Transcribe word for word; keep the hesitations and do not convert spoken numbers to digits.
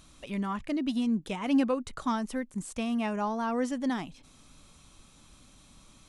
But you're not going to begin gadding about to concerts and staying out all hours of the night.